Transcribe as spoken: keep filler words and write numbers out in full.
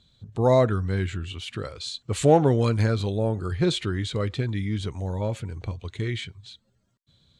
broader measures of stress. The former one has a longer history, so I tend to use it more often in publications.